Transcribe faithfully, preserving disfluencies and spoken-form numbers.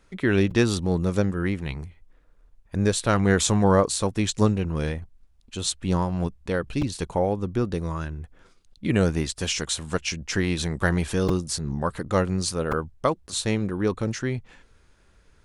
particularly dismal November evening, and this time we are somewhere out southeast London way, just beyond what they are pleased to call the building line. You know, these districts of wretched trees and grimy fields and market gardens that are about the same to real country.